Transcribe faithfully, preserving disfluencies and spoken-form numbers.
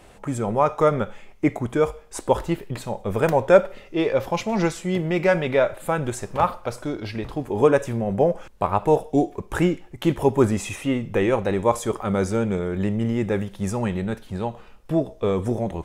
plusieurs mois comme écouteurs sportifs. Ils sont vraiment top et euh, franchement, je suis méga méga fan de cette marque parce que je les trouve relativement bons par rapport au prix qu'ils proposent. Il suffit d'ailleurs d'aller voir sur Amazon euh, les milliers d'avis qu'ils ont et les notes qu'ils ont pour euh, vous rendre